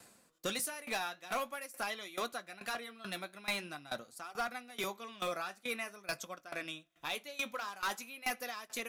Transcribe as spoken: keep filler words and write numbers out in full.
తొలిసారిగా గర్వపడే స్థాయిలో యువత ఘనకార్యంలో నిమగ్నమైందన్నారు. సాధారణంగా యువకులను రాజకీయ నేతలు రెచ్చగొడతారని, అయితే ఇప్పుడు ఆ రాజకీయ నేతలే ఆశ్చర్య